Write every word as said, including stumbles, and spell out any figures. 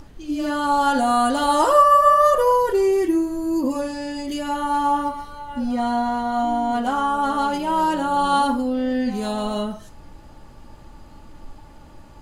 Ja la la du di du hul ja, ja la ja la hul ja.